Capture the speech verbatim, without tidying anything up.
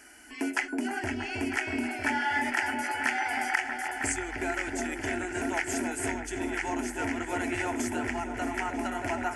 Shu korоче kelini topishdi, so'ngchiligi borishdi, bir-biriga yoqishdi, mattara mattara